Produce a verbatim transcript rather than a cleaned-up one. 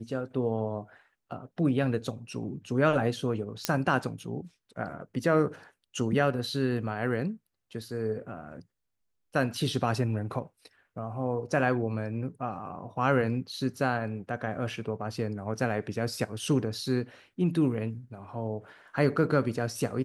比较多呃不一样的种族，主要来说有三大种族，呃比较主要的是马来人，就是呃占 百分之七十八 人口，然后再来我们啊、呃、华人是占大概二十多%，然后再来比较少数的是印度人，然后还有各个比较小一